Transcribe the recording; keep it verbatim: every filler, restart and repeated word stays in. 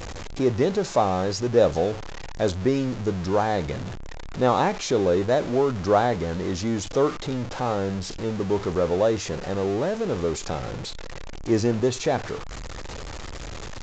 he identifies the devil as being the dragon. Now actually that word dragon is used thirteen times in the book of Revelation, and eleven of those times is in this chapter.